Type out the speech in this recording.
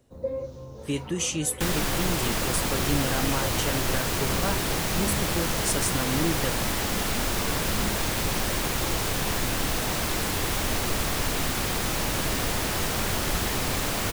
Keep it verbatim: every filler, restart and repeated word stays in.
Ведущий историк Индии господин Рама Чандра Гупта выступил с основным докладом.